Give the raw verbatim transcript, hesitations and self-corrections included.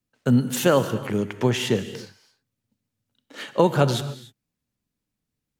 een felgekleurd pochet. Ook hadden ze